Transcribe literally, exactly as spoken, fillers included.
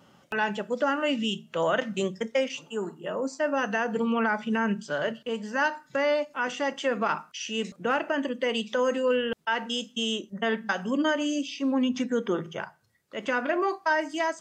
La începutul anului viitor, din câte știu eu, se va da drumul la finanțări exact pe așa ceva și doar pentru teritoriul Aditii Delta Dunării și municipiul Tulcea. Deci avem ocazia